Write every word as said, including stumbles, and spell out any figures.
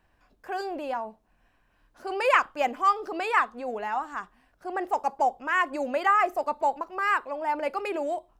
ครึ่งเดียวคือไม่อยากเปลี่ยนห้องคือไม่อยากอยู่แล้วค่ะคือมันสกปรกมากอยู่ไม่ได้สกปรกมากๆโรงแรมอะไรก็ไม่รู้